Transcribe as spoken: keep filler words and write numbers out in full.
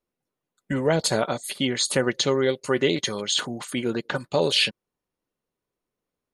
Urata are fierce territorial predators who feel the compulsion.